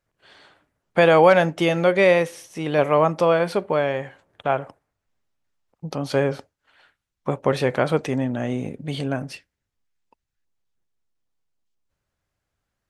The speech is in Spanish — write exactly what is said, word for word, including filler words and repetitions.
Pero bueno, entiendo que si le roban todo eso, pues claro. Entonces, pues por si acaso tienen ahí vigilancia.